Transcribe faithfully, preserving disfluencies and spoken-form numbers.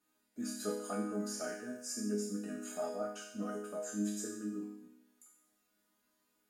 Bis zur Brandungsseite sind es mit dem Fahrrad nur etwa fünfzehn Minuten.